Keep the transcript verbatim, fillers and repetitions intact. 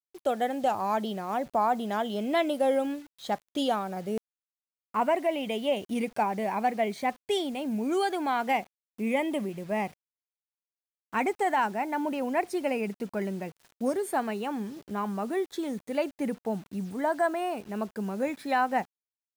தொடர்ந்து ஆடினால் பாடினால் என்ன நிகழும்? சக்தியானது அவர்களிடையே இருக்காது. அவர்கள் சக்தியினை முழுவதுமாக இழந்து விடுவர். அடுத்ததாக நம்முடைய உணர்ச்சிகளை எடுத்துக்கொள்ளுங்கள். ஒரு சமயம் நாம் மகிழ்ச்சியில் திளைத்திருப்போம். இவ்வுலகமே நமக்கு மகிழ்ச்சியாக